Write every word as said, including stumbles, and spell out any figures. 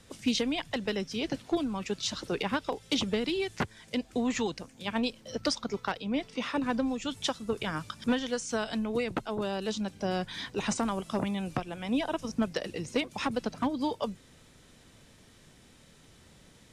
في جميع البلديات تكون موجود شخص ذو إعاقة وإجبارية وجودهم، يعني تسقط القائمات في حال عدم وجود شخص ذو إعاقة. مجلس النواب أو لجنة الحصانة والقوانين البرلمانية رفضت مبدأ الإلزام وحبت تعوضه